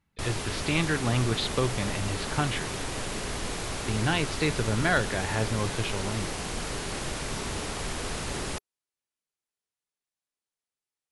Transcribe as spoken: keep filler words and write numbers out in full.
is the standard language spoken in his country. The United States of America has no official language.